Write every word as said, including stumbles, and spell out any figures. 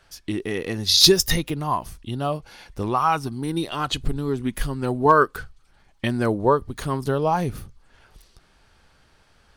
It, it, and it's just taking off. You know, the lives of many entrepreneurs become their work, and their work becomes their life.